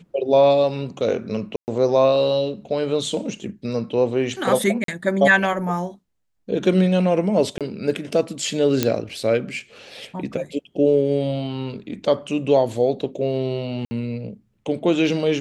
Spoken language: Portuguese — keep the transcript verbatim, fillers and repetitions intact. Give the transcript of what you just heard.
ver lá, ok, não estou a ver lá com invenções, tipo, não estou a ver isto para Não, sim, lá. é caminhar normal. É caminho normal, se cam- naquilo está tudo sinalizado, percebes? E Ok. está tudo com, e está tudo à volta com, com coisas mesmo